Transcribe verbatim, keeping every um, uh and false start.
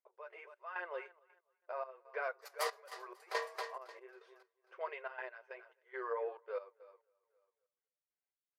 But he finally uh, got government release on his twenty-nine, I think, year old uh,